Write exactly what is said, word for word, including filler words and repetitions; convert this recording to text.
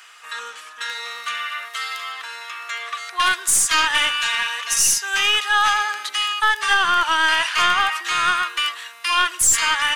of blue. Once I had a sweetheart, and now I have none. Once I